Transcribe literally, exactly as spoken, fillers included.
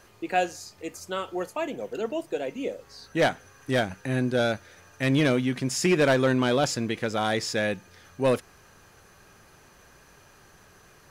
because it's not worth fighting over. They're both good ideas. Yeah, yeah, and uh, and you know, you can see that I learned my lesson because I said, well, if